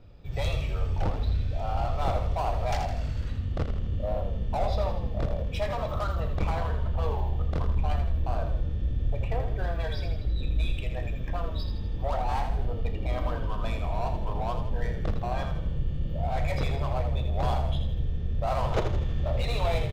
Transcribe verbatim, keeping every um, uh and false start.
danger, of course. Uh, I'm not applying that. Uh, also, uh, check on the current in Pirate Cove from time to time. The character in there seems unique and then he becomes more active if the cameras remain off for long periods of time. Uh, I guess he doesn't like being watched. I don't know. Uh, anyway,